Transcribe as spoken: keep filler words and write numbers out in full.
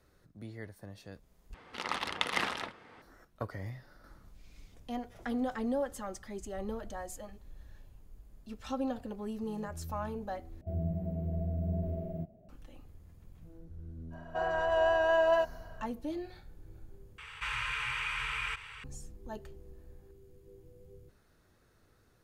be here to finish it. Okay. And I know, I know it sounds crazy, I know it does, and you're probably not gonna believe me, and that's fine, but... something. I've been... like...